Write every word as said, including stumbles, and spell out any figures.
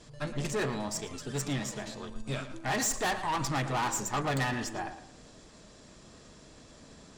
I mean, you consider it most games, but this game especially. Yeah. I just spat onto my glasses. How did I manage that?